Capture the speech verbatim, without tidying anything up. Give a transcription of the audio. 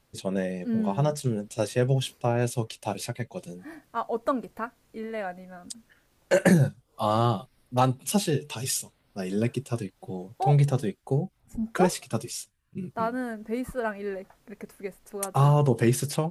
전에 뭔가 음. 하나쯤은 다시 해보고 싶다 해서 기타를 시작했거든. 아, 어떤 기타? 일렉 아니면? 아, 난 사실 다 있어. 나 일렉 기타도 있고, 어? 통기타도 있고, 진짜? 클래식 기타도 있어. 음, 음. 나는 베이스랑 일렉 이렇게 두 개, 두 가지. 아, 너 베이스 쳐?